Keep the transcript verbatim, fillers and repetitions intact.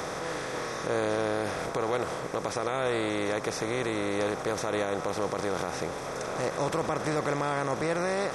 Eh, pero bueno, no pasa nada y hay que seguir y pensaría en el próximo partido de Racing. Eh, otro partido que el Málaga no pierde,